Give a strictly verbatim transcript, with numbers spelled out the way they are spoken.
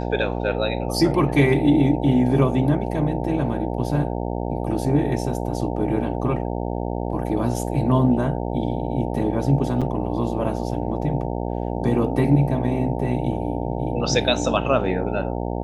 pero la verdad que no lo Sí, sabía. porque hi- hidrodinámicamente la mariposa inclusive es hasta superior al crawl, porque vas en onda y, y te vas impulsando con los dos brazos al mismo tiempo. Pero técnicamente y, y- No se cansa más rápido, claro.